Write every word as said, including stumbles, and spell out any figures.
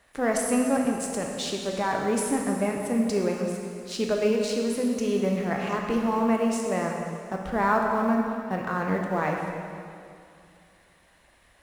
For a single instant she forgot recent events and doings. She believed she was indeed in her happy home at East Lynne, a proud woman, an honored wife.